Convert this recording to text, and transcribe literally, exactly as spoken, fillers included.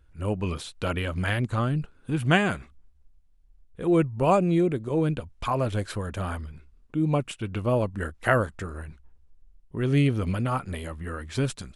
noblest study of mankind is man. It would broaden you to go into politics for a time and do much to develop your character and relieve the monotony of your existence.